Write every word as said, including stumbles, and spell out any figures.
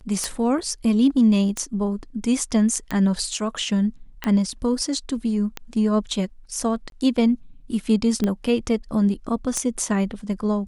This force eliminates both distance and obstruction and exposes to view the object sought even if it is located on the opposite side of the globe.